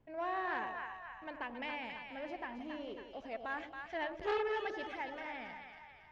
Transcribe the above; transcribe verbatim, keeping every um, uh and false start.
เป็นว่ามันตังค์แม่มันไม่ใช่ตังค์พี่โอเคปะฉะนั้นพี่ไม่ต้องมาคิดแทนแม่